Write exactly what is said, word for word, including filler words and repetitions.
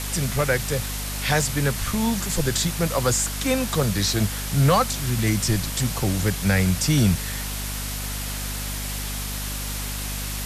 product has been approved for the treatment of a skin condition not related to COVID nineteen.